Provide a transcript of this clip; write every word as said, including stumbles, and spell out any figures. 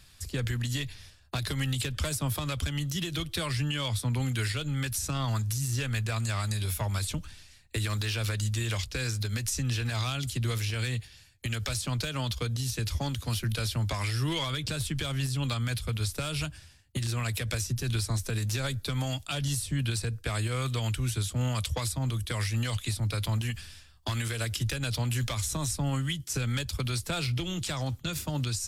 qui a publié un communiqué de presse en fin d'après-midi. Les docteurs juniors sont donc de jeunes médecins en dixième et dernière année de formation, ayant déjà validé leur thèse de médecine générale, qui doivent gérer une patientèle entre dix et trente consultations par jour. Avec la supervision d'un maître de stage, ils ont la capacité de s'installer directement à l'issue de cette période. En tout, ce sont trois cents docteurs juniors qui sont attendus en Nouvelle-Aquitaine, attendus par cinq cent huit maîtres de stage, dont quarante-neuf ans de